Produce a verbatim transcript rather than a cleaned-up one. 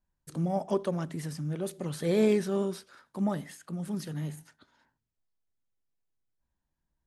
¿Es como automatización de los procesos? ¿Cómo es? ¿Cómo funciona esto?